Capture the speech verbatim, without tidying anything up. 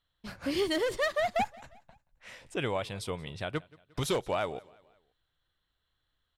这里我要先说明一下，就不是我不爱我，